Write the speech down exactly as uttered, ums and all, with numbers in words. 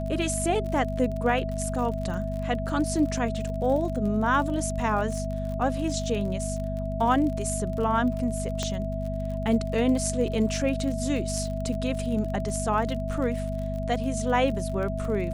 It is said that the great sculptor had concentrated all the marvellous powers of his genius on this sublime conception, and earnestly entreated Zeus to give him a decided proof that his labours were approved.